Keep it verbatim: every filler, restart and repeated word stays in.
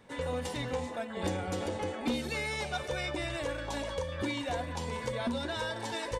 Soy compañera, mi lema fue quererte, cuidarte y adorarte.